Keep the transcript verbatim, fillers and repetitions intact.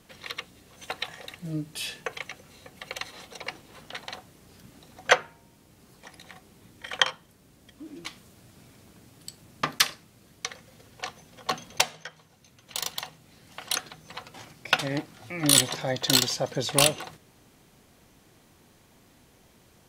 Und okay, I'm going to tighten this up as well.